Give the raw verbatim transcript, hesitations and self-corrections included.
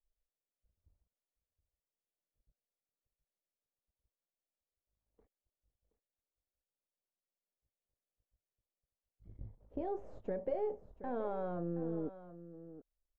He'll strip it. Strip um, it. um